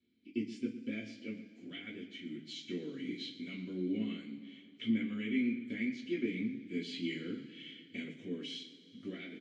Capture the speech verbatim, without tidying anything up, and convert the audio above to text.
It's the best of gratitude stories. Number one, commemorating Thanksgiving this year, and of course, gratitude.